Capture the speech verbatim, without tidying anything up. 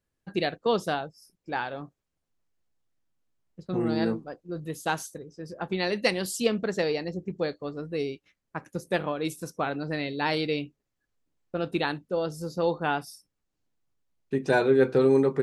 tirar cosas, claro. Es cuando uno Uy, veía no. los, los desastres. Es- a finales de año siempre se veían ese tipo de cosas de actos terroristas, cuadernos en el aire, cuando tiran todas esas hojas. Sí, claro, ya todo el mundo